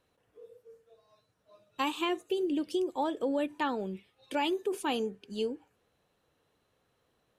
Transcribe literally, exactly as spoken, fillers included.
I have been looking all over town, trying to find you.